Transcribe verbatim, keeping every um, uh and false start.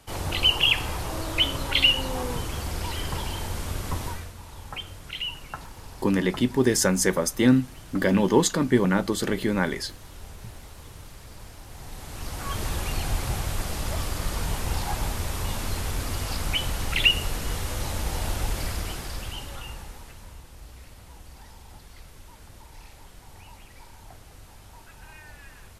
Con el equipo de San Sebastián ganó dos campeonatos regionales.